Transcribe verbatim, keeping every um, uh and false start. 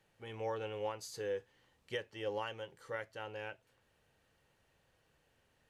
me more than once to get the alignment correct on that.